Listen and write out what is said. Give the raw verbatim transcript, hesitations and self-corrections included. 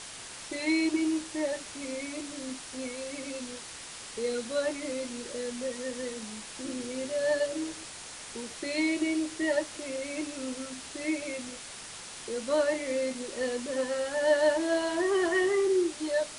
فين انت فين فين يا بر الأمان تيران، وفين انت فين فين يا بر الأمان يا